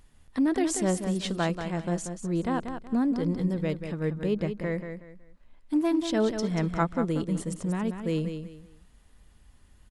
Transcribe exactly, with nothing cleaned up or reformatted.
Another says that he should like to have us read up London in the red-covered Baedeker, and then show it to him properly and systematically.